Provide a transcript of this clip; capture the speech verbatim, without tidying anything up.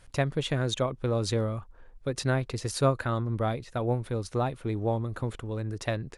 Temperature has dropped below zero, but tonight it is so calm and bright that one feels delightfully warm and comfortable in the tent.